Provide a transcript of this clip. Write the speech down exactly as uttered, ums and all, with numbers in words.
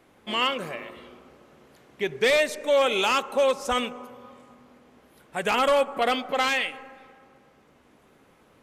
मांग है कि देश को लाखों संत, हजारों परंपराएं